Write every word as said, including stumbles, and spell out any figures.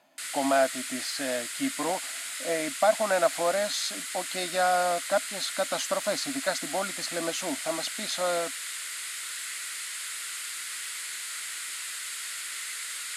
κομμάτι της ε, Κύπρου. Ε, υπάρχουν αναφορές και για κάποιες καταστροφές, ειδικά στην πόλη της Λεμεσού. Θα μας πεις... Ε,